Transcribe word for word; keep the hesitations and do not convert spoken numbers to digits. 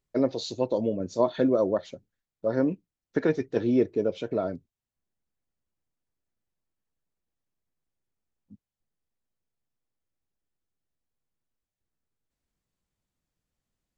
اتكلم في الصفات عموما سواء حلوه او وحشه. فاهم؟ فكره التغيير كده بشكل عام.